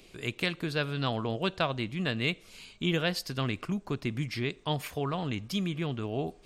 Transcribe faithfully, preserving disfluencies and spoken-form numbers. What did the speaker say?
et quelques avenants l'ont retardé d'une année, il reste dans les clous côté budget en frôlant les dix millions d'euros